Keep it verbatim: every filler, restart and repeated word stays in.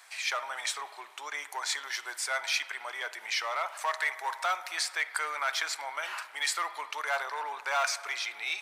și anume Ministerul Culturii, Consiliul Județean și Primăria Timișoara. Foarte important este că în acest moment Ministerul Culturii are rolul de a sprijini